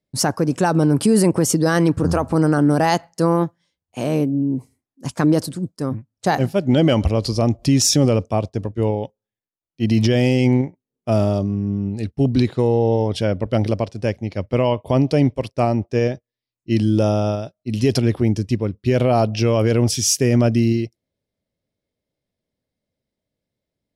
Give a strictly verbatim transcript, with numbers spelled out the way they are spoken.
Un sacco di club hanno chiuso in questi due anni, purtroppo non hanno retto, e è cambiato tutto. Cioè, infatti noi abbiamo parlato tantissimo della parte proprio di DJing, um, il pubblico, cioè proprio anche la parte tecnica, però quanto è importante il, uh, il dietro le quinte, tipo il P R raggio, avere un sistema di